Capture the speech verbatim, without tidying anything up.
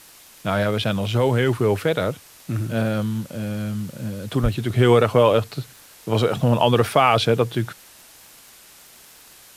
Nou ja, we zijn al zo heel veel verder. Mm-hmm. Um, um, uh, toen had je natuurlijk heel erg wel echt... Er was echt nog een andere fase. Hè, dat natuurlijk